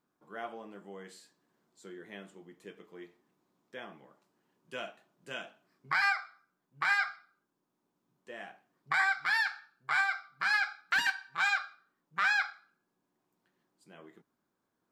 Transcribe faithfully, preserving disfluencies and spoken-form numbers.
gravel in their voice, so your hands will be typically down more. Dut, dut. Dat. So now we can